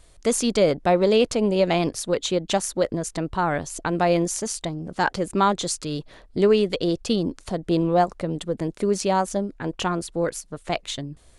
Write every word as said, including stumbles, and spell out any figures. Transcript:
This he did by relating the events which he had just witnessed in Paris, and by insisting that His Majesty Louis the eighteenth had been welcomed with enthusiasm and transports of affection.